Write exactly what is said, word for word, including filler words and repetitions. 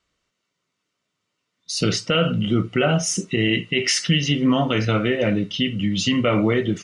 Ce stade de place est exclusivement réservé à l'équipe du Zimbabwe de football.